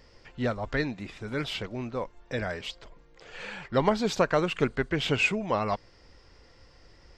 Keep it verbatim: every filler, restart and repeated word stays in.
y al apéndice del segundo era esto. Lo más destacado es que el P P se suma a la